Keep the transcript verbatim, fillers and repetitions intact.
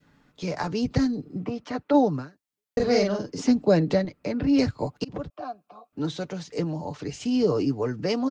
que habitan dicha toma de terreno se encuentran en riesgo y por tanto nosotros hemos ofrecido y volvemos